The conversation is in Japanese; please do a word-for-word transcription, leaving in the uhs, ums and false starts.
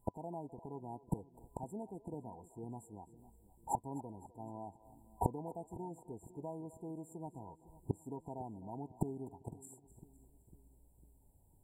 わからないところがあって訪ねてくれば教えますが、ほとんどの時間は子供たち同士で宿題をしている姿を後ろから見守っているだけです。